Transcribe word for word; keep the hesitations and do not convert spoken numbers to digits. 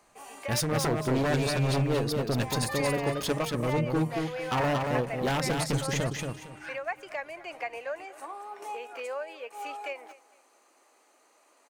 Já jsem vlastně odpovídal, že samozřejmě jsme to nepředstavovali jako převratnou novinku, ale já jsem s tím zkušenost. Pero básicamente en Canelones este, hoy existen